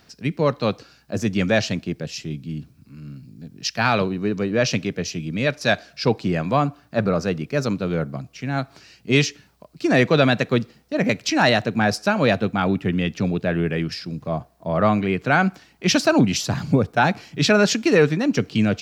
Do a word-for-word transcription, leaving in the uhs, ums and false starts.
reportot. Ez egy ilyen versenyképességi skála, vagy versenyképességi mérce, sok ilyen van, ebből az egyik ez, amit a World Bank csinál, és kínaiak oda mentek, hogy gyerekek, csináljátok már ezt, számoljátok már úgy, hogy mi egy csomót előre jussunk a, a ranglétrán, és aztán úgy is számolták, és ráadásul kiderült, hogy nem csak Kína